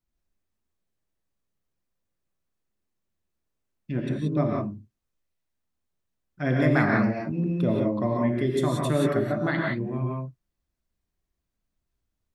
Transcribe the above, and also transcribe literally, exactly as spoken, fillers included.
Như là Trần Quốc Tuấn à, nghe bảo là cũng kiểu có mấy cái trò chơi cảm giác mạnh đúng không?